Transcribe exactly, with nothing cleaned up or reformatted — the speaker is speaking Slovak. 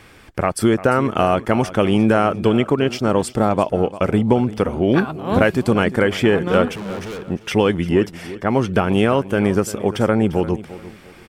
Pracuje tam a kamoška Linda do nekonečna rozpráva o rybom trhu. Vraj je to najkrajšie, čo môže človek vidieť. Kamoš Daniel, ten je zase očaraný vodou.